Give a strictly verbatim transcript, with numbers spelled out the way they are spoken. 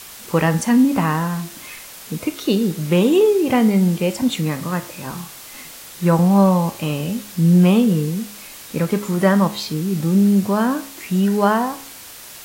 보람찹니다. 특히 매일이라는 게 참 중요한 것 같아요. 영어에 매일 이렇게 부담 없이 눈과 귀와